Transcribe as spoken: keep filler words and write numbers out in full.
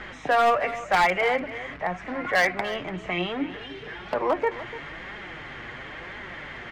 So excited. That's gonna drive me insane. But look at